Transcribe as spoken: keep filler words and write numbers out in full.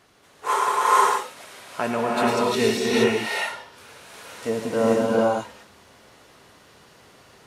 I know what just did. And uh,